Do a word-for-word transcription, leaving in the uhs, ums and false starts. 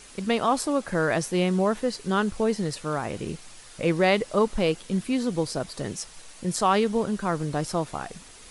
It may also occur as the amorphous, non-poisonous variety, a red, opaque, infusible substance, insoluble in carbon disulfide.